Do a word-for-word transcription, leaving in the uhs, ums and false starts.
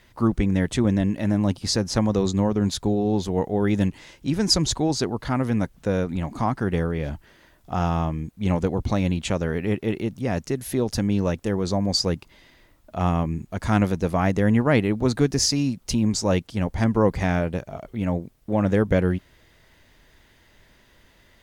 grouping there too. And then, and then, like you said, some of those northern schools, or, or even, even some schools that were kind of in the, the you know, Concord area, um, you know, that were playing each other. It, it, it, yeah, it did feel to me like there was almost like, um, a kind of a divide there. And you're right. It was good to see teams like, you know, Pembroke had, uh, you know, one of their better